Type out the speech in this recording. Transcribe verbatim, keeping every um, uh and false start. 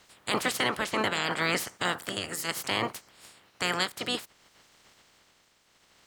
Interested in pushing the boundaries of the existent, they live to be